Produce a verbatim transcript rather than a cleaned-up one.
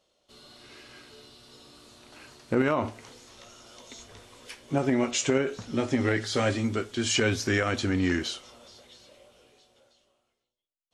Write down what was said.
There we are. Nothing much to it, nothing very exciting, but just shows the item in use.